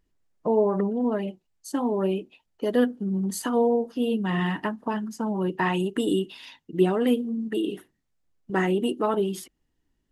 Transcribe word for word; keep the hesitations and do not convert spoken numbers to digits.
Ồ đúng rồi. Xong rồi cái đợt ừ, sau khi mà đăng quang xong rồi bà ấy bị béo lên, bị bà ấy bị body